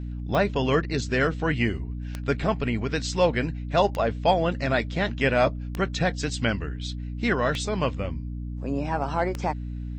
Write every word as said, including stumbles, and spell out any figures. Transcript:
Life Alert is there for you. The company, with its slogan, "Help, I've fallen and I can't get up," protects its members. Here are some of them. When you have a heart attack,